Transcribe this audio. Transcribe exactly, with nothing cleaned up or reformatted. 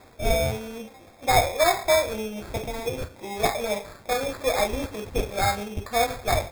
And like last time in secondary school, like in primary school, I used to hate running because like